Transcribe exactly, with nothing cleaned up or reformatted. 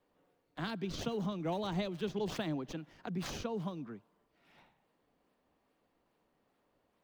And I'd be so hungry. All I had was just a little sandwich, and I'd be so hungry.